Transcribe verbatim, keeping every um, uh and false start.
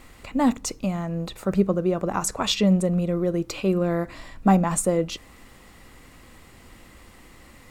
connect and for people to be able to ask questions and me to really tailor my message.